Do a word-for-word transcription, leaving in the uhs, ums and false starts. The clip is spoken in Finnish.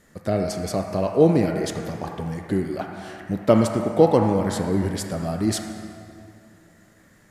Tällaisille saattaa olla omia diskotapahtumia kyllä, mutta tämmöistä niin koko nuorisoa yhdistävää disko